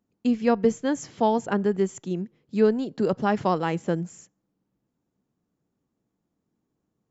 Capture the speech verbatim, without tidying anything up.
If your business falls under this scheme you'll need to apply for a licence